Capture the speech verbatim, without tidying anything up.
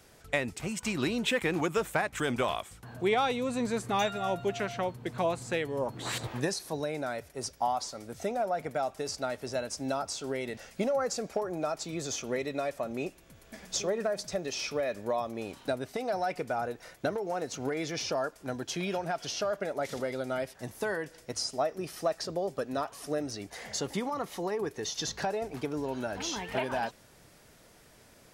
And tasty lean chicken with the fat trimmed off. We are using this knife in our butcher shop because they work. This fillet knife is awesome. The thing I like about this knife is that it's not serrated. You know why it's important not to use a serrated knife on meat? Serrated knives tend to shred raw meat. Now the thing I like about it, number one, it's razor sharp. Number two, you don't have to sharpen it like a regular knife. And third, it's slightly flexible but not flimsy. So if you want to fillet with this, just cut in and give it a little nudge. Oh my God. Look at that.